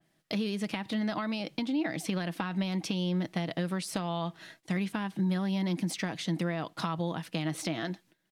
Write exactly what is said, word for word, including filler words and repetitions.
he's a captain in the Army Engineers. He led a five-man team that oversaw thirty-five million dollars in construction throughout Kabul, Afghanistan.